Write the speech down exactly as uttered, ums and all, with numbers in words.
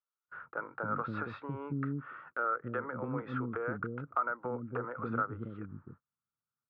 ten, ten rozcesník, jde mi o můj subjekt, anebo jde mi o zdraví dítěte.